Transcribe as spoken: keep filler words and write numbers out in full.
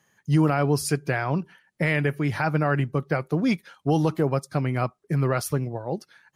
you and I will sit down. And if we haven't already booked out the week, we'll look at what's coming up in the wrestling world